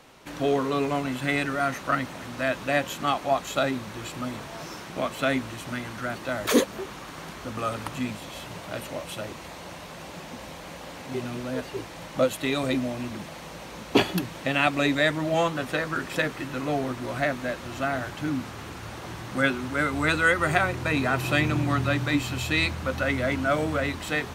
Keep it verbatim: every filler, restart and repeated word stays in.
pour a little on his head or I sprinkle him. That, that's not what saved this man. What saved this man's right there. The blood of Jesus. That's what saved him. You know that? But still, he wanted to. And I believe everyone that's ever accepted the Lord will have that desire too. Whether, whether ever how it be. I've seen them where they be so sick, but they, they know they accept